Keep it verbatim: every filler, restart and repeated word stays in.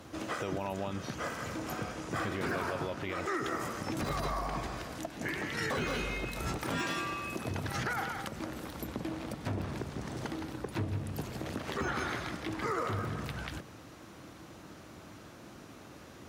the one-on-ones. Because you have to like, level up to get them.